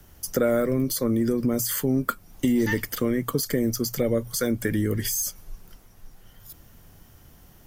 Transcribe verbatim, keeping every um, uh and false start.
Mostraron sonidos más funk y electrónicos que en sus trabajos anteriores.